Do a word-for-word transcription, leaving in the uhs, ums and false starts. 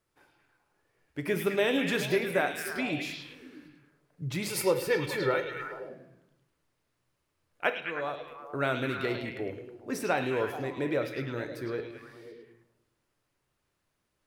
Because the man who just gave that speech, Jesus loves him too, right? I didn't grow up around many gay people, at least that I knew of. Maybe I was ignorant to it.